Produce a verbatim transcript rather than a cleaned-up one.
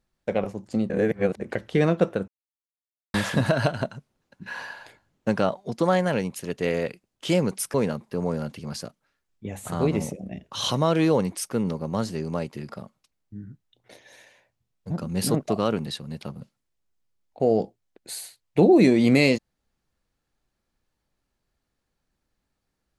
だからそっちにいた。で、だから楽器がなかったら楽しい。なんか大人になるにつれてゲームすごいなって思うようになってきました。いや、すごいですあの、よね。ハマるように作るのがマジでうまいというか、うん。なんな、かメソッドがなんか、あるんでしょうね、多分。こう、すどういうイメージ